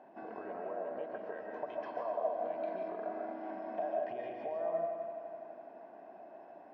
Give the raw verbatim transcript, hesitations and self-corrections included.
We're going to wear a Maker Faire twenty twelve Vancouver at the P A Forum.